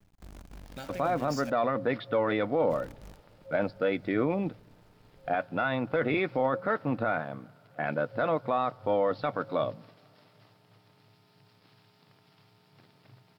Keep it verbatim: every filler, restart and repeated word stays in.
A five hundred dollar Big Story Award. Then stay tuned at nine thirty for Curtain Time and at ten o'clock for Supper Club.